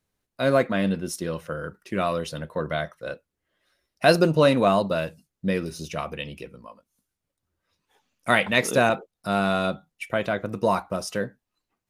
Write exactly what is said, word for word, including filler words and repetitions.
I like my end of this deal for two dollars and a quarterback that has been playing well, but may lose his job at any given moment. All right, next up, uh, should probably talk about the blockbuster.